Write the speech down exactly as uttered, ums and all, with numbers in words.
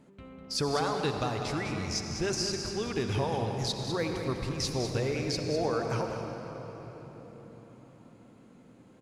Surrounded by trees, this secluded home is great for peaceful days or out